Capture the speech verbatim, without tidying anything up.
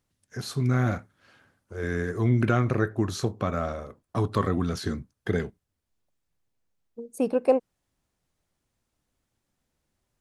Es una, eh, un gran recurso para autorregulación, creo. Sí, creo que